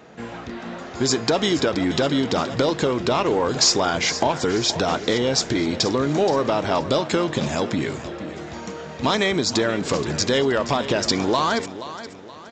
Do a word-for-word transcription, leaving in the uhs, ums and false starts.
Visit w w w dot belco dot org slash authors dot A S P to learn more about how Belco can help you. My name is Darren Fote, and today we are podcasting live